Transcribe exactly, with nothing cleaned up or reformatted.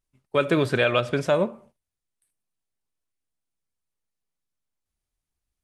¿Cuál te gustaría? ¿Lo has pensado?